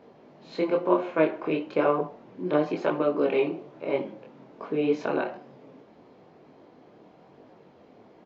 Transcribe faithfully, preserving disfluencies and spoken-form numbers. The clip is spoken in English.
Singapore Fried Kway Tiao, Nasi Sambal Goreng, and Kueh Salat.